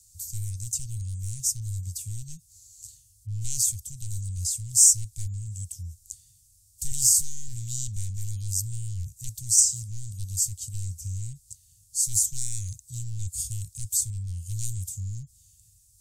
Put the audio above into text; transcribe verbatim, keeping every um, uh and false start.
faire des tirs de grand-mère, c'est mon habitude. Mais surtout dans l'animation, c'est pas bon du tout. Tolisso, lui, bah, malheureusement, est aussi l'ombre de ce qu'il a été. Ce soir, il ne crée absolument rien du tout.